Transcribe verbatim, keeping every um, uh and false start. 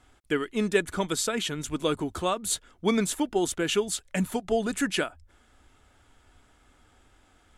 There are in-depth conversations with local clubs, women's football specials and football literature.